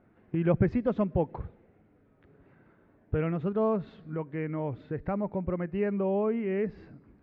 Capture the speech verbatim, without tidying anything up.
Y los pesitos son pocos. Pero nosotros lo que nos estamos comprometiendo hoy es